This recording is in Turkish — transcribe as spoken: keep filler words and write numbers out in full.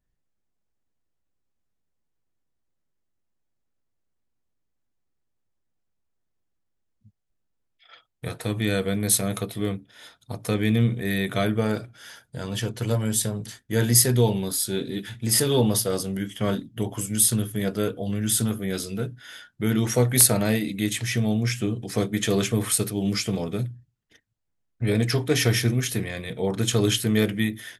Ya tabii ya, ben de sana katılıyorum. Hatta benim e, galiba yanlış hatırlamıyorsam ya lisede olması e, lisede olması lazım, büyük ihtimal dokuzuncu sınıfın ya da onuncu sınıfın yazında. Böyle ufak bir sanayi geçmişim olmuştu. Ufak bir çalışma fırsatı bulmuştum orada. Yani çok da şaşırmıştım yani. Orada çalıştığım yer bir